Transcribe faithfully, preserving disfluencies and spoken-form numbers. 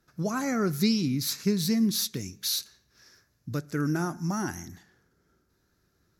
Why are these his instincts, but they're not mine?